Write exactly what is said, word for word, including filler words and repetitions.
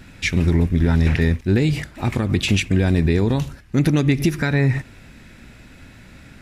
și unu virgulă opt milioane de lei, aproape cinci milioane de euro, într-un obiectiv care